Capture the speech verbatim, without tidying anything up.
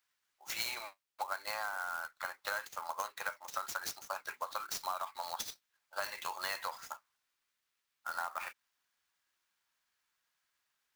وفي مغنية كانت طلعت في رمضان كده في مسلسل اسمه فهد البطل اسمها رحمة محسن، غنت أغنية تحفة أنا بحب